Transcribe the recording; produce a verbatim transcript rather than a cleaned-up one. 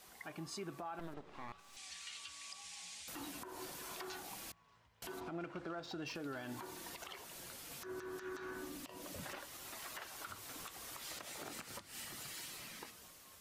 I can see the bottom of the pot. I'm going to put the rest of the sugar in.